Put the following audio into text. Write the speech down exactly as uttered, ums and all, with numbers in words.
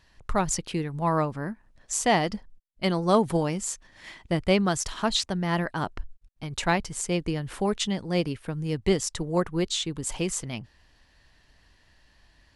Prosecutor, moreover, said, in a low voice, that they must hush the matter up and try to save the unfortunate lady from the abyss toward which she was hastening.